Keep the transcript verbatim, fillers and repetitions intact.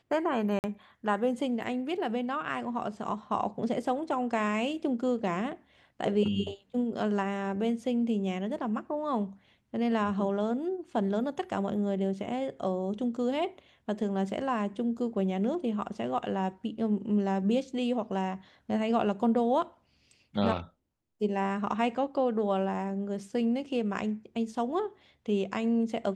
Thế này nè, là bên Sinh là anh biết là bên đó ai cũng họ họ họ cũng sẽ sống trong cái chung cư cả. Tại vì chung ờ, là bên Sinh thì nhà nó rất là mắc đúng không? Cho nên là hầu lớn phần lớn là tất cả mọi người đều sẽ ở chung cư hết, và thường là sẽ là chung cư của nhà nước thì họ sẽ gọi là P- ừm, là bê ét đê, hoặc là người ta hay gọi là condo á. Đó, Ờ. thì là họ hay có câu đùa là người Sinh đấy, khi mà anh anh sống á thì anh sẽ ở